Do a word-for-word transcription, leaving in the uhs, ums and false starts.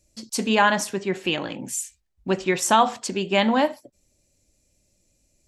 to be honest with your feelings, with yourself to begin with,